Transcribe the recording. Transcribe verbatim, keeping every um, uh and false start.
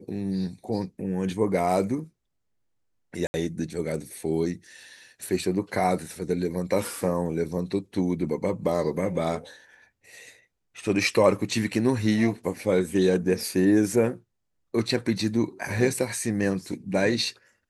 um, um advogado, e aí o advogado foi, fez todo o caso, fez a levantação, levantou tudo, bababá, bababá. Todo o histórico, eu tive que ir no Rio para fazer a defesa. Eu tinha pedido ressarcimento das